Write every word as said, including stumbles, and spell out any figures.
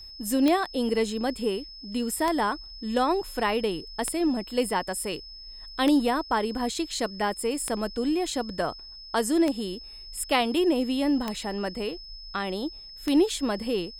जुन्या इंग्रजीमध्ये दिवसाला 'लाँग फ्रायडे' असे म्हटले जात असे आणि या पारिभाषिक शब्दाचे समतुल्य शब्द अजूनही स्कॅन्डिनेव्हियन भाषांमध्ये आणि फिनिशमध्ये